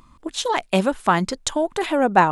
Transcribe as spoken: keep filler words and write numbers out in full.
What shall I ever find to talk to her about?